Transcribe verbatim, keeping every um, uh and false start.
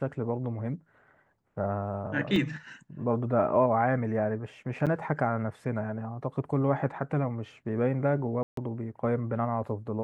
الشكل برضه مهم. ف اكيد. برضه ده اه عامل يعني، مش مش هنضحك على نفسنا يعني. اعتقد كل واحد حتى لو مش بيبين ده جواه برضه بيقيم بناء على تفضيلاته